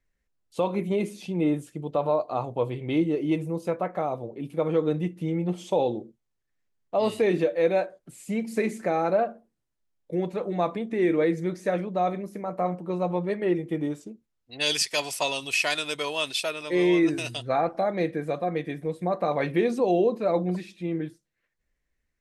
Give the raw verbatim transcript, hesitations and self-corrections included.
Só que tinha esses chineses que botavam a roupa vermelha e eles não se atacavam. Ele ficava jogando de time no solo. Ah, Ou Hum. seja, era cinco, seis caras contra o mapa inteiro. Aí eles meio que se ajudavam e não se matavam porque usavam vermelho, entendeu? E aí eles ficavam falando China number one, China number one. Exatamente, exatamente. Eles não se matavam. Às vezes ou outra, alguns streamers